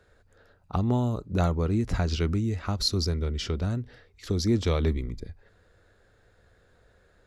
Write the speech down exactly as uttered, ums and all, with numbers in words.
اما درباره تجربه حبس و زندانی شدن یک توضیح جالبی میده.